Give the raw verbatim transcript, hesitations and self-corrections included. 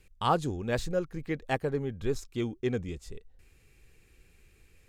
আজও national cricket একাডেমির dress কেউ এনে দিয়েছে